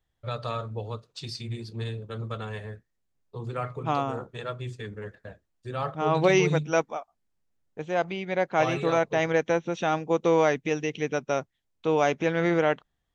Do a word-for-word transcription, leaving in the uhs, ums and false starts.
लगातार बहुत अच्छी सीरीज में रन बनाए हैं। तो विराट कोहली तो मेरा, हाँ मेरा भी फेवरेट है। विराट हाँ, कोहली की वही कोई मतलब जैसे अभी मेरा खाली पारी थोड़ा आपको। टाइम रहता है तो शाम को तो आईपीएल देख लेता था। तो आईपीएल में भी विराट